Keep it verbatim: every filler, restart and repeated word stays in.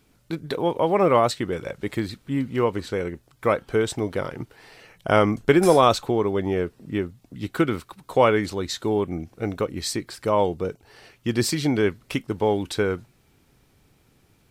I wanted to ask you about that because you, you obviously had a great personal game. Um, but in the last quarter when you you, you could have quite easily scored and, and got your sixth goal, but your decision to kick the ball to